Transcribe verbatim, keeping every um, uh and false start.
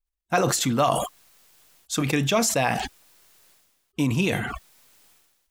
That looks too low. So we could adjust that in here.